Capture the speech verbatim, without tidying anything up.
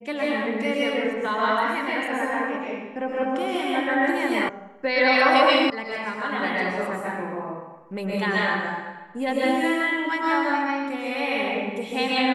que la gente le gustaba ese género, o sea, era como que, pero ¿por qué? No lo entiendo. Pero la que amaba era yo, o sea, como, me encanta. Y a ti, ¿qué, qué género